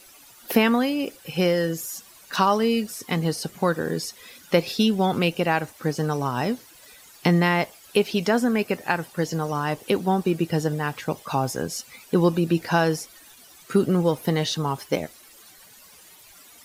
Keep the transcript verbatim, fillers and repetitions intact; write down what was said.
family, his colleagues, and his supporters that he won't make it out of prison alive, and that if he doesn't make it out of prison alive, it won't be because of natural causes. It will be because Putin will finish him off there.